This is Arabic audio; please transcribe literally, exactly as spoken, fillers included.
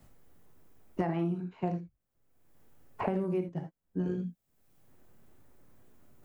تمام، حلو. حلو جدا. مم.